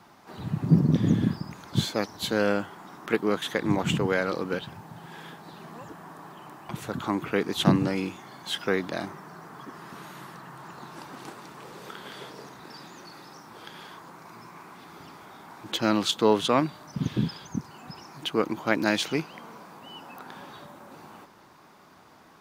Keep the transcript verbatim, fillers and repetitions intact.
So that uh, brickwork's getting washed away a little bit off the concrete that's on the screed there. Internal stove's on. It's working quite nicely.